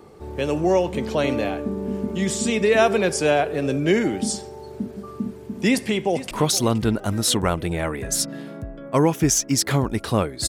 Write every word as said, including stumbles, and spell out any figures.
And the world can claim that. You see the evidence of that in the news. These people... Across London and the surrounding areas, our office is currently closed.